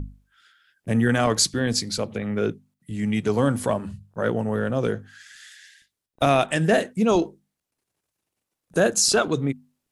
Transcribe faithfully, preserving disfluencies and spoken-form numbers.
and you're now experiencing something that you need to learn from, right, one way or another. Uh, and that, you know, that set with me